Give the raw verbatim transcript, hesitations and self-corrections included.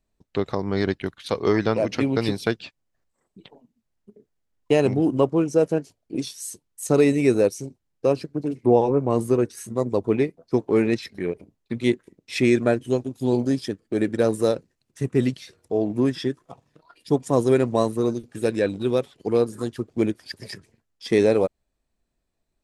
Burada kalmaya gerek yok. Sa- Öğlen Ya bir uçaktan buçuk insek. yani Hı, bu Napoli zaten iş- sarayını gezersin. Daha çok böyle doğa ve manzara açısından Napoli çok öne çıkıyor. Çünkü şehir merkezi olarak kullanıldığı için böyle biraz da tepelik olduğu için çok fazla böyle manzaralı güzel yerleri var. Oralarda çok böyle küçük küçük şeyler var.